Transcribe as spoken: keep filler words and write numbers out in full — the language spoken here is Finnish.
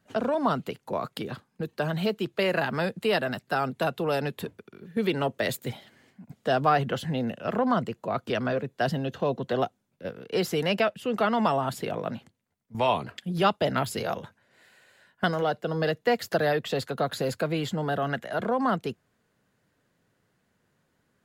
romantikkoakia nyt tähän heti perään. Mä tiedän, että on, tämä tulee nyt hyvin nopeasti, tämä vaihdos, niin romantikkoakia mä yrittäisin nyt houkutella esiin, eikä suinkaan omalla asiallani. Vaan? Japen asialla. Hän on laittanut meille tekstaria yksi seitsemän kaksi seitsemän viisi numeroon, että romantikko